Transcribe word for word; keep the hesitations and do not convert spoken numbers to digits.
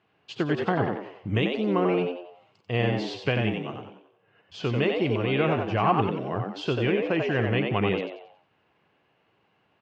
It's the retirement. Making money and spending money. So making money, you don't have a job anymore. So the only place you're going to make money is